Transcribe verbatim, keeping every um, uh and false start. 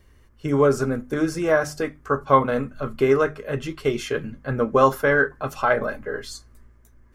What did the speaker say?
He was an enthusiastic proponent of Gaelic education and the welfare of Highlanders.